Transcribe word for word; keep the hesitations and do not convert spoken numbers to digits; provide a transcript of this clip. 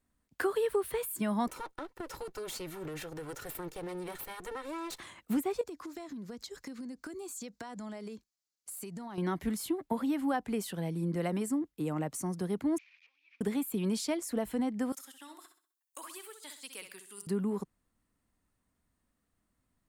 Qu'auriez-vous fait si, en rentrant un peu trop tôt chez vous le jour de votre cinquième anniversaire de mariage, vous aviez découvert une voiture que vous ne connaissiez pas dans l'allée? Cédant à une impulsion, auriez-vous appelé sur la ligne de la maison et, en l'absence de réponse, dressé une échelle sous la fenêtre de votre chambre? Auriez-vous cherché quelque chose de lourd